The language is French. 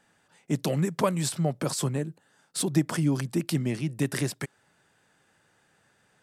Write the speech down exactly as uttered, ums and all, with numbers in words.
et ton épanouissement personnel sont des priorités qui méritent d'être respectées.